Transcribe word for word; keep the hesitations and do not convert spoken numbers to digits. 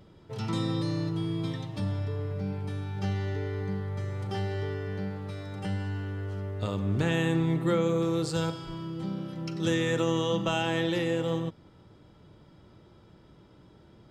A man grows up little by little.